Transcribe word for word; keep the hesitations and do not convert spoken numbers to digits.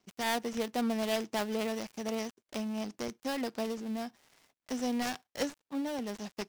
está de cierta manera el tablero de ajedrez en el techo, lo cual es una escena, es uno de los efectos